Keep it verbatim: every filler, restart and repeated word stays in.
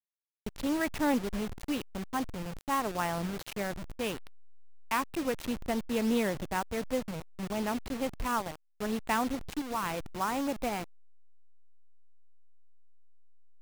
The king returned with his suite from hunting and sat awhile in his chair of estate, after which he sent the emirs about their business and went up to his palace, where he found his two wives lying abed